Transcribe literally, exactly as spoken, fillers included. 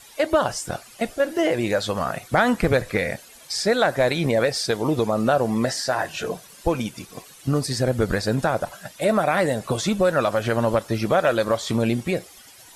e basta, e perdevi casomai. Ma anche perché se la Carini avesse voluto mandare un messaggio politico non si sarebbe presentata. Emma Raiden così poi non la facevano partecipare alle prossime Olimpiadi.